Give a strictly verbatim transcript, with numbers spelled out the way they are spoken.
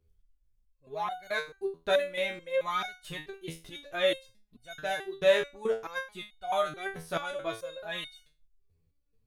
वागड़क उत्तर में मेवाड़ क्षेत्र स्थित अछि, जतय उदयपुर आ चित्तौड़गढ़ शहर बसल अछि।